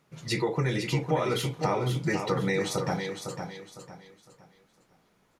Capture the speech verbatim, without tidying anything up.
Llegó con el equipo a los octavos del torneo estatal.